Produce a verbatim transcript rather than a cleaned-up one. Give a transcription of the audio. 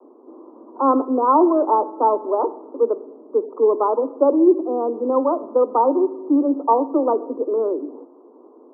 Um, now we're at Southwest with a, the School of Bible Studies, and you know what? The Bible students also like to get married.